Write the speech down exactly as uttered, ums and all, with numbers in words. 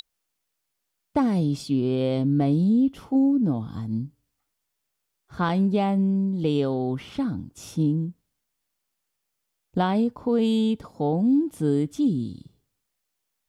待雪没初暖，寒烟柳上青。来窥童子髻，